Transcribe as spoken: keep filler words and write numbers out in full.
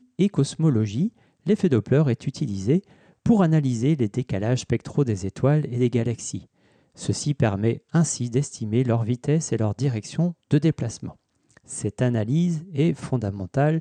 et cosmologie, l'effet Doppler est utilisé pour analyser les décalages spectraux des étoiles et des galaxies. Ceci permet ainsi d'estimer leur vitesse et leur direction de déplacement. Cette analyse est fondamentale